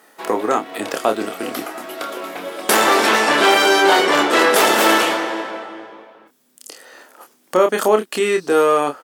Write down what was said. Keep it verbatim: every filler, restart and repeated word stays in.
بروجرام انتقاد نقلي. په پېښور کې د